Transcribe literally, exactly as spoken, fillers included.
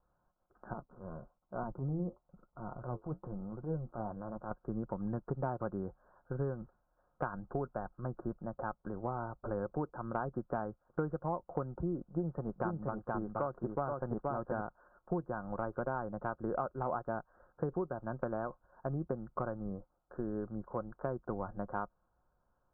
ครับอ่าทีนี้อ่าเราพูดถึงเรื่องแฟนแล้วนะครับทีนี้ผมนึกขึ้นได้พอดีเรื่องการพูดแบบไม่คิดนะครับหรือว่าเผลอพูดทำร้ายจิตใจโดยเฉพาะคนที่ยิ่งสนิทกันบางทีก็คิดว่าสนิทเราจะพูดอย่างไรก็ได้นะครับหรือเราอาจจะเคยพูดแบบนั้นไปแล้วอันนี้เป็นกรณีคือมีคนใกล้ตัวนะครับ